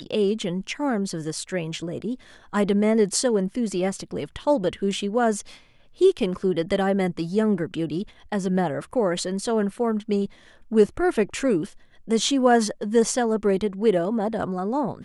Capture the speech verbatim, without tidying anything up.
the age and charms of this strange lady, I demanded so enthusiastically of Talbot who she was, he concluded that I meant the younger beauty, as a matter of course, and so informed me, with perfect truth, that she was the celebrated widow Madame Lalande.